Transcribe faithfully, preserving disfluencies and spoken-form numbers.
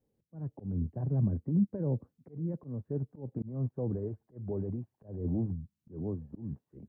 para comentarla, Martín, pero quería conocer tu opinión sobre este bolerista de voz, de voz dulce.